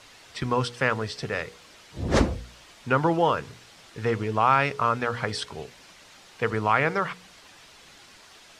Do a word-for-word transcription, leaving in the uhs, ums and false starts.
to most families today. Number one, they rely on their high school. They rely on their